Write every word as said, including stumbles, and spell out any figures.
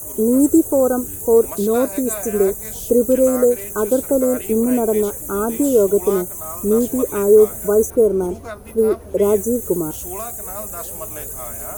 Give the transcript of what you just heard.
നീതി forum four north ഈസ്റ്റിന്റെ ത്രിപുരയിലെ അഗർത്തലയിൽ ഇന്ന് നടന്ന ആദ്യ യോഗത്തിന് നീതി ആയോഗ് വൈസ് ചെയർമാൻ ശ്രീ രാജീവ് കുമാർ